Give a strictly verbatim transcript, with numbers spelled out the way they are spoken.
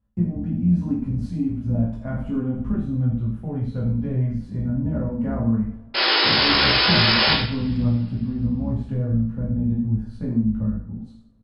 It will be easily conceived that, after an imprisonment of forty-seven days in a narrow gallery, it will be done to breathe a moist air impregnated with saline particles.